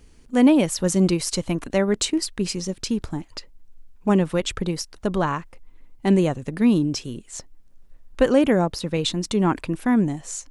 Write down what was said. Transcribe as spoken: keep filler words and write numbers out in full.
Linnaeus was induced to think that there were two species of tea plant, one of which produced the black and the other the green teas. But later observations do not confirm this,